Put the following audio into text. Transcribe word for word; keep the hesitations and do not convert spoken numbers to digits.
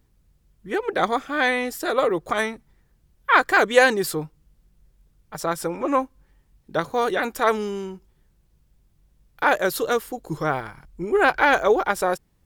Wiem da hɔ hann sɛ lɔre kwan a kaa biara ni so. Asase mu no da hɔ yantam a ɛso afu kuhaa. Nwura a ɛwɔ asase